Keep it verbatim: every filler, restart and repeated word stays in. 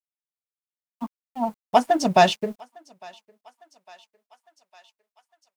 Ja. Was denn zum Beispiel? Was denn zum Beispiel? Was denn zum Beispiel? Was denn zum Beispiel? Was denn zum